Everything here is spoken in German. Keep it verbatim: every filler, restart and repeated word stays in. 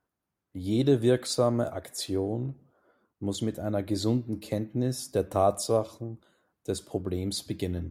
Jede wirksame Aktion muss mit einer gesunden Kenntnis der Tatsachen des Problems beginnen.